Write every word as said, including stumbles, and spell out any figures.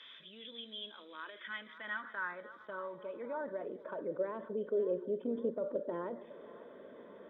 usually mean a lot of time spent outside. So get your yard ready. Cut your grass weekly if you can keep up with that.